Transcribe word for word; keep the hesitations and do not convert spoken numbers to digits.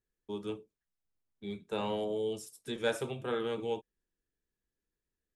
tudo. Então, se tivesse algum problema, alguma